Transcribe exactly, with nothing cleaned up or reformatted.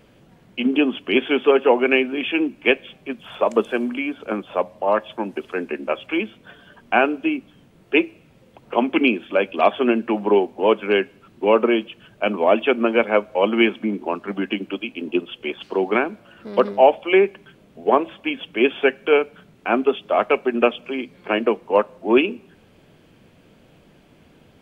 Indian Space Research Organization gets its sub-assemblies and sub-parts from different industries, and the big companies like Larsen and Toubro, Godrej, Godrej and Walchandnagar have always been contributing to the Indian space program. Mm-hmm. But of late, once the space sector and the startup industry kind of got going,